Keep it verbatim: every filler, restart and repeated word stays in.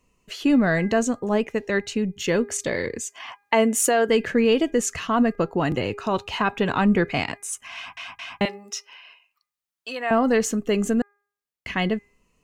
humor and doesn't like that they're two jokesters. And so they created this comic book one day called Captain Underpants. And, you know, there's some things in the kind of